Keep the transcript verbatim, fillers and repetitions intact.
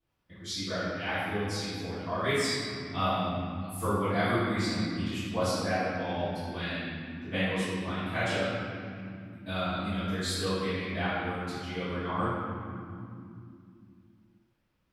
receiver out of the backfield, seeing four targets. Um, for whatever reason, he just wasn't that involved when the Bengals were playing catch up. Uh, you know, they're still giving that work to Gio Bernard.